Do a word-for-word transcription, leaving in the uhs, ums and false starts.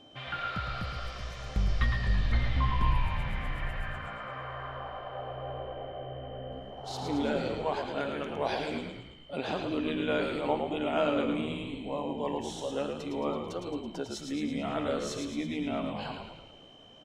بسم الله الرحمن الرحيم الحمد لله رب العالمين وأفضل الصلاة وأتم التسليم على سيدنا محمد